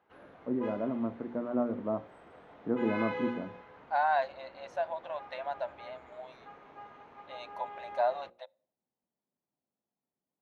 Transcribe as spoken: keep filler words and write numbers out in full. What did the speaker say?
o llegar a lo más cercano a la verdad. Creo que ya no aplica. Ah, e- ese es otro tema también muy eh, complicado, el